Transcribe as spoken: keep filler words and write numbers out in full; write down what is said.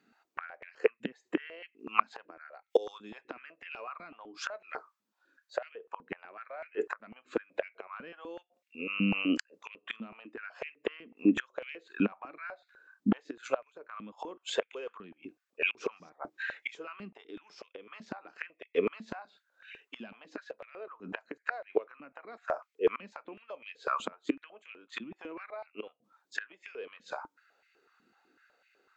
para que la gente esté más separada, o directamente la barra no usarla, ¿sabes? Porque la barra está también frente al camarero, mmm, continuamente la gente. Yo que ves, las barras, ves, es una cosa que a lo mejor se puede prohibir, el uso en barras, y solamente el uso en mesa, la gente en mesas, y las mesas separadas lo que tengas que estar, igual que en una terraza, en mesa, todo el mundo en mesa, o sea, siento mucho, el servicio de barra, no, servicio de mesa.